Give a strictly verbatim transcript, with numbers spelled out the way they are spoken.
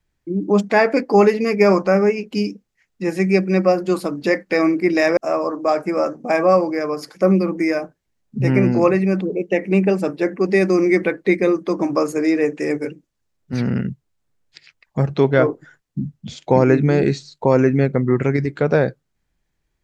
उस टाइप के कॉलेज में क्या होता है भाई कि जैसे कि अपने पास जो सब्जेक्ट है उनकी लेवल और बाकी बात वाइवा हो गया, बस खत्म कर दिया। लेकिन हम्म। कॉलेज में थोड़े टेक्निकल सब्जेक्ट होते हैं तो उनके प्रैक्टिकल तो कंपलसरी रहते हैं फिर। हम्म। और तो क्या, तो कॉलेज में, हम्म, इस कॉलेज में कंप्यूटर की दिक्कत है।